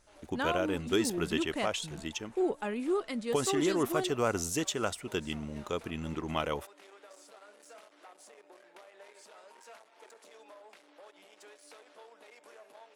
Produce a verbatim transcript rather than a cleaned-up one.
recuperare în doisprezece pași, să zicem, consilierul face doar zece la sută din muncă prin îndrumarea ofertei.